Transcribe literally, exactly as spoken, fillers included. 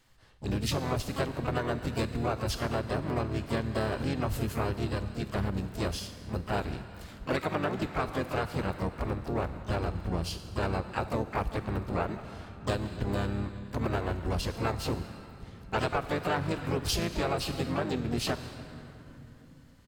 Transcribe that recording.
Indonesia memastikan kemenangan tiga dua atas Kanada melalui ganda Rinov Rivaldi dan Tita Hamingtias Mentari. Mereka menang di partai terakhir atau penentuan dalam dua dalam atau partai penentuan dan dengan kemenangan dua set langsung. Pada partai terakhir grup C Piala Sudirman, Indonesia